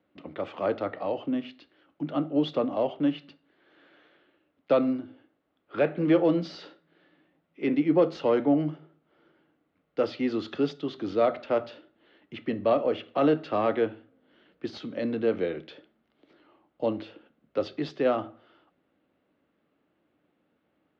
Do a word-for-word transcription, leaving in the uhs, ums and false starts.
am Karfreitag auch nicht und an Ostern auch nicht, dann retten wir uns in die Überzeugung, dass Jesus Christus gesagt hat, ich bin bei euch alle Tage bis zum Ende der Welt. Und das ist er